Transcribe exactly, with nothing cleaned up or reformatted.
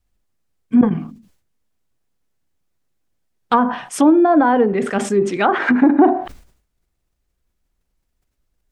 うん。あ、そんなのあるんですか、数値が？